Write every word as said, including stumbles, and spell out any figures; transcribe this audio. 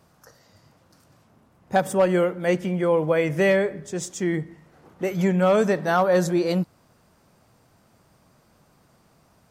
Perhaps while you're making your way there, just to let you know that now as we enter